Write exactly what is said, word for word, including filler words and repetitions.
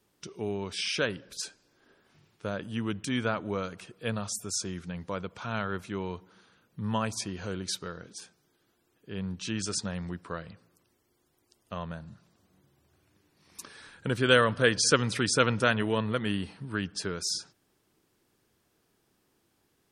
or shaped, that you would do that work in us this evening by the power of your mighty Holy Spirit. In Jesus' name we pray. Amen. And if you're there on page seven thirty-seven, Daniel one, let me read to us.